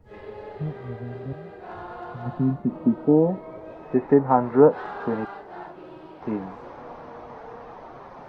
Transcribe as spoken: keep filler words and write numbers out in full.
nineteen sixty-four, fifteen hundred, twenty.